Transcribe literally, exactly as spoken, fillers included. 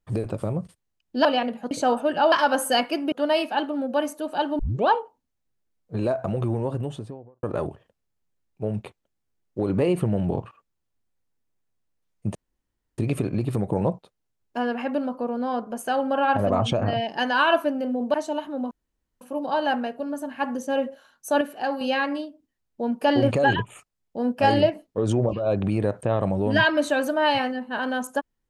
داتا، فاهمه؟ لا يعني بيحطوا يشوحوه الاول، لا بس اكيد بيحطوه ني في قلب الموبايل، يستوه في قلب الموبايل. لا، ممكن يكون واخد نص سوا بره الاول، ممكن، والباقي في الممبار. انت تيجي في ليكي في المكرونات. انا بحب المكرونات، بس اول مره اعرف انا ان بعشقها. انا اعرف ان الممبار عشان لحمه مفروم، اه لما يكون مثلا حد صارف صارف قوي يعني، ومكلف بقى، ومكلف. ايوه، ومكلف. عزومه بقى كبيره بتاع رمضان. لا مش عزومه يعني، انا استغرب